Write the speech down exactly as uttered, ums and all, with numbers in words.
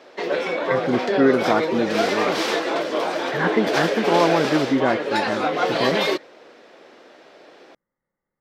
into the spirit of God to live in the world. And I think that's just all I want to do with you guys right now, okay?